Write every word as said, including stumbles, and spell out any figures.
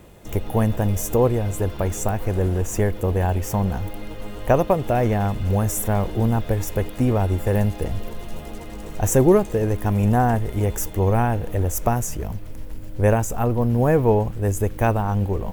que cuentan historias del paisaje del desierto de Arizona. Cada pantalla muestra una perspectiva diferente. Asegúrate de caminar y explorar el espacio. Verás algo nuevo desde cada ángulo.